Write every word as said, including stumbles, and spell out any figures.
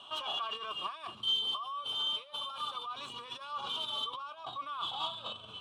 कार्यरत है और एक बार चवालीस भेजा, दोबारा पुनः